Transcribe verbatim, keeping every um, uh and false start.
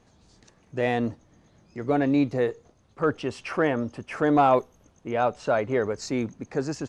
then you're going to need to purchase trim to trim out the outside here. But see, because this is